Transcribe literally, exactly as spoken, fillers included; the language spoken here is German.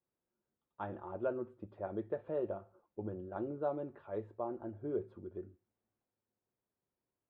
Ein Adler nutzt die Thermik der Felder, um in langsamen Kreisbahnen an Höhe zu gewinnen.